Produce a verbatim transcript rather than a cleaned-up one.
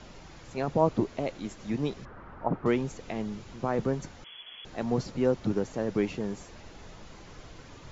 Singapore to add its unique offerings and vibrant atmosphere to the celebrations.